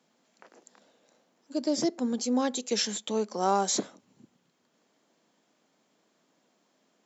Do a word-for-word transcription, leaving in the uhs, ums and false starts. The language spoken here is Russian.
гдз по математике шестой класс